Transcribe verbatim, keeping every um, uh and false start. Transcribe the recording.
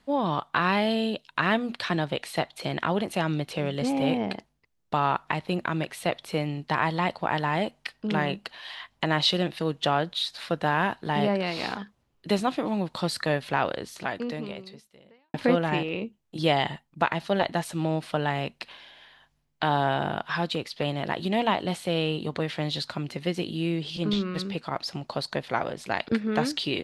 Well, I I'm kind of accepting. I wouldn't say I'm materialistic, Yeah. but I think I'm accepting that I like what I like, Mm. like, and I shouldn't feel judged for that. Yeah, Like, yeah, yeah. there's nothing wrong with Costco flowers, like, don't get it Mm-hmm. twisted. They are I feel like, pretty. yeah, but I feel like that's more for like, uh, how do you explain it? Like, you know, like, let's say your boyfriend's just come to visit you, he can just Mm. pick up some Costco flowers, like, that's Mm-hmm. cute.